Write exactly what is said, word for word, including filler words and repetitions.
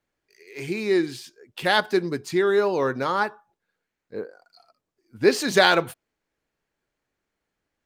he is captain material or not. This is Adam